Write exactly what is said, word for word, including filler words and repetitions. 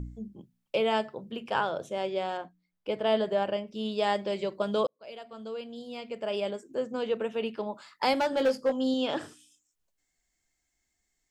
era complicado, o sea, ya que traer los de Barranquilla, entonces yo cuando, era cuando venía que traía los, entonces no, yo preferí como, además me los comía.